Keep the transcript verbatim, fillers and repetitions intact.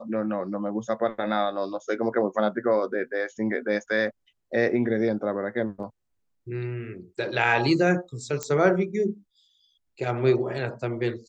no, no, no me gusta para nada, no, no soy como que muy fanático de, de este, de este eh, ingrediente, la verdad que no. Mm, las alitas con salsa barbecue quedan muy buenas también.